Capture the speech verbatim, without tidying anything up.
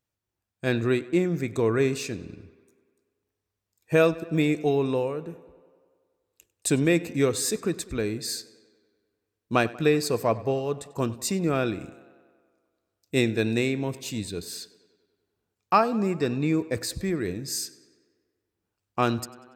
and reinvigoration. Help me, O Lord, to make your secret place my place of abode continually. In the name of Jesus, I need a new experience and